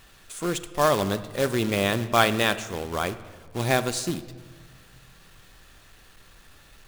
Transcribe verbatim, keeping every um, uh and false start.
First Parliament, every man by natural right will have a seat.